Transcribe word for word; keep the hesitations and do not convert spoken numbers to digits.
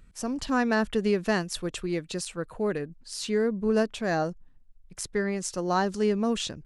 Some time after the events which we have just recorded, Sieur Boulatruelle experienced a lively emotion.